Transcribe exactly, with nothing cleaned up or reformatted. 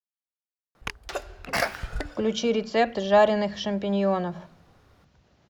включи рецепт жареных шампиньонов